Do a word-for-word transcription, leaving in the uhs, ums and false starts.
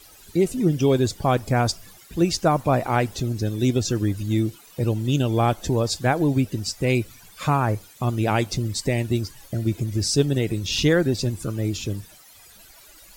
If you enjoy this podcast, please stop by iTunes and leave us a review. It'll mean a lot to us. That way we can stay high on the iTunes standings and we can disseminate and share this information